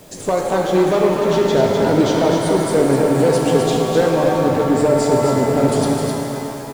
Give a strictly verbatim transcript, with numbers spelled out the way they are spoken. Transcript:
Trwa także i warunki życia, a mieszkańców chcemy wesprzeć remont, modernizację domów francuskich.